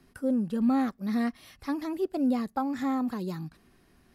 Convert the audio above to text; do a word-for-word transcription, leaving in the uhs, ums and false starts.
ขึ้นเยอะมากนะคะทั้งๆที่เป็นยาต้องห้ามค่ะอย่าง